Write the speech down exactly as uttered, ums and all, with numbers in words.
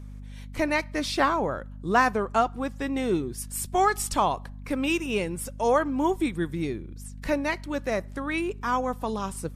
Connect the shower, lather up with the news, sports talk, comedians, or movie reviews. Connect with that three-hour philosophy